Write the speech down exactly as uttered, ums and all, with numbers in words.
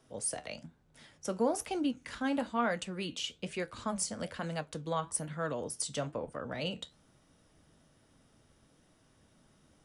goal setting. So goals can be kind of hard to reach if you're constantly coming up to blocks and hurdles to jump over, right?